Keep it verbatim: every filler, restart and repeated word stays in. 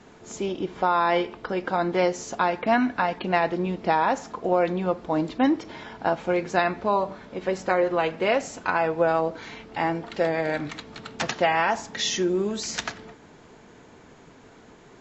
See, if I click on this icon, I can add a new task or a new appointment. Uh, for example, if I started like this, I will enter a task, shoes,